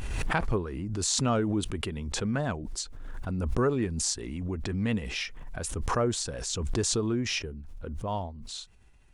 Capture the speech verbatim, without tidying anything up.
Happily, the snow was beginning to melt, and the brilliancy would diminish as the process of dissolution advanced.